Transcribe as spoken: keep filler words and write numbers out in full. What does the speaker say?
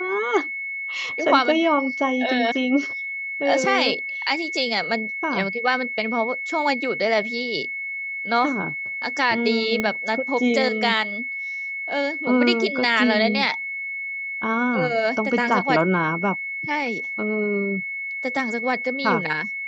ด้วยความมันฉันก็ยอมใจเออจริงๆเออเออใช่อันที่จริงอ่ะมันค่ะอย่ามาคิดว่ามันเป็นเพราะช่วงวันหยุดด้วยแหละพี่เนาะค่ะอากาศดีอืมแบบนัดก็พบเจอจริงกันเออหเออนูไม่ได้กินนานก็จริงแล้วนะเนี่ยอ่าเออแต่ต้องไปต่างจังหวัดจัดแล้วนะแบบใช่เออแต่ต่างจังหวัดก็มีอยู่นะค่ะ